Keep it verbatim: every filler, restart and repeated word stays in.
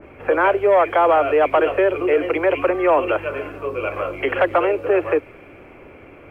Escenario acaba de aparecer el primer premio Ondas. Exactamente se